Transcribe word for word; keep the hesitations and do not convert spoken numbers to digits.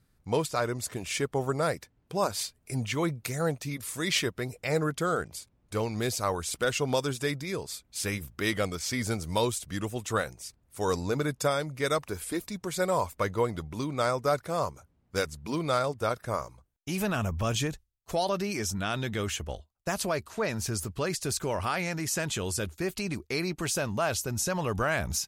Most items can ship overnight. Plus, enjoy guaranteed free shipping and returns. Don't miss our special Mother's Day deals. Save big on the season's most beautiful trends. For a limited time, get up to fifty percent off by going to Blue Nile dot com. That's Blue Nile dot com. Even on a budget, quality is non-negotiable. That's why Quince is the place to score high-end essentials at fifty to eighty percent less than similar brands.